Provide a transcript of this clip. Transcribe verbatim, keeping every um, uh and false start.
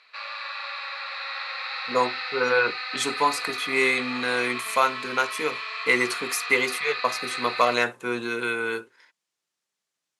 Donc, euh, je pense que tu es une, une fan de nature et des trucs spirituels parce que tu m'as parlé un peu de,